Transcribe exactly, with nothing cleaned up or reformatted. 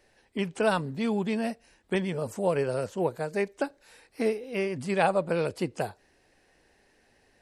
Il tram di Udine veniva fuori dalla sua casetta e, e girava per la città.